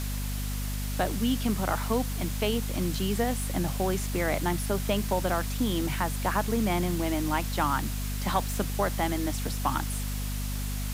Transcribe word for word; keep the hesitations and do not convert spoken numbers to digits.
But we can put our hope and faith in Jesus and the Holy Spirit, and I'm so thankful that our team has godly men and women like John to help support them in this response.